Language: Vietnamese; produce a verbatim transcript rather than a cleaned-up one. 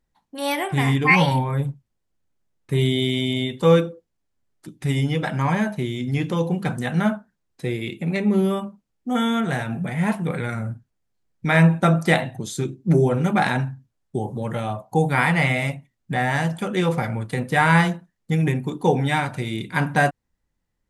nghe rất là Thì đúng hay. rồi, thì tôi thì như bạn nói á, thì như tôi cũng cảm nhận á, thì em gái mưa nó là một bài hát gọi là mang tâm trạng của sự buồn đó bạn, của một ờ, cô gái nè đã chót yêu phải một chàng trai, nhưng đến cuối cùng nha thì anh ta